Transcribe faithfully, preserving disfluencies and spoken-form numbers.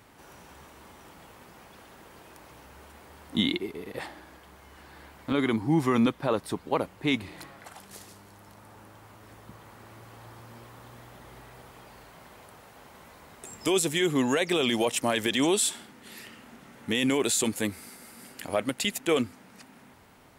Yeah. And look at him hoovering the pellets up. What a pig. Those of you who regularly watch my videos may notice something. I've had my teeth done.